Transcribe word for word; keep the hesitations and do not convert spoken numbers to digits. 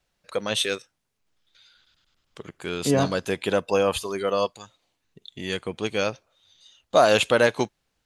época mais cedo, porque senão Yeah. vai ter que ir a playoffs da Liga Europa e é complicado. Pá, eu espero é que o